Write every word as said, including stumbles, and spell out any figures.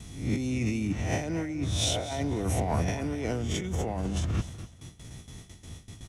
The Henry Spangler Farm. Henry owned two farms.